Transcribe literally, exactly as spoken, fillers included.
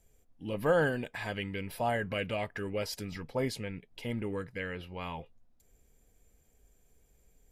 Laverne, having been fired by Doctor Weston's replacement, came to work there as well.